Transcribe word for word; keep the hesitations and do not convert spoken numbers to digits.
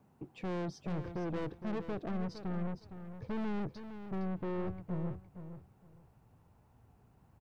Pictures included Albert Einstein, Clement Greenberg, and